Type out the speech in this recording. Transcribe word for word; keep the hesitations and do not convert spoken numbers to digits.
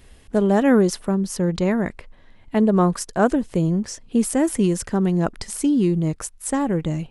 The letter is from Sir Derek, and amongst other things, he says he is coming up to see you next Saturday.